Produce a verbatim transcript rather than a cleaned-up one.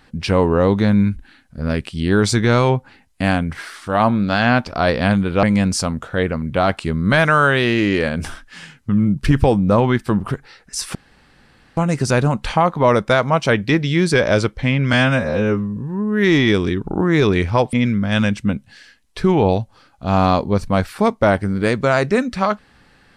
Joe Rogan like years ago. And from that, I ended up in some Kratom documentary, and people know me from. It's funny because I don't talk about it that much. I did use it as a pain man, a really, really helpful pain management tool uh, with my foot back in the day, but I didn't talk